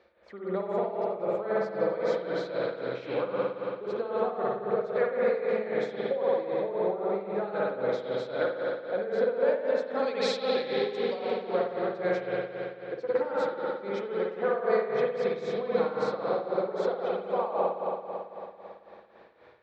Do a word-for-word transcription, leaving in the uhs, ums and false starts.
Through no fault of the friends of the waste receptor, sure, this nonprofit group does everything it can to support the important work being done at the waste center. And there's an event this coming Sunday which we'd like to direct your attention. It's a concert featuring the Caravan Gypsy Swing Ensemble with a reception followed.